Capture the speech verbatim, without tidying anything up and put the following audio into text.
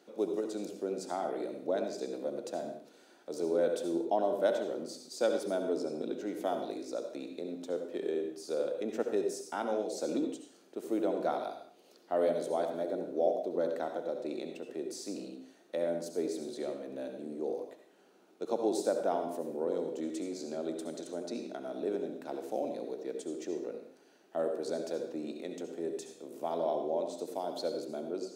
with Britain's Prince Harry on Wednesday, November tenth, as they were to honour veterans, service members and military families at the Intrepid's, uh, Intrepid's annual Salute to Freedom Gala. Harry and his wife Meghan walked the red carpet at the Intrepid Sea, Air and Space Museum in uh, New York. The couple stepped down from royal duties in early twenty twenty and are living in California with their two children. Harry presented the Intrepid Valor Awards to five service members